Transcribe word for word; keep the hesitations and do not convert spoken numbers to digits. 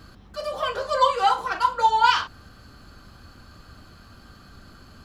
ก็ทุกคนเขาก็รู้อยู่ว่าขวัญต้องดูอะ